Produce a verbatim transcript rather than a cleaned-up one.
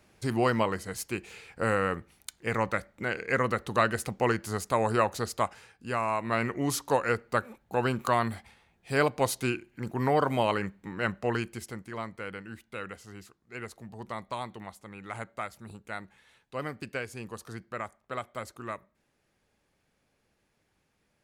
voimallisesti ö, erotettu, erotettu kaikesta poliittisesta ohjauksesta, ja mä en usko, että kovinkaan helposti niin kuin normaalin poliittisten tilanteiden yhteydessä, siis edes kun puhutaan taantumasta, niin lähettäisiin mihinkään toimenpiteisiin, koska sitten pelättäisiin kyllä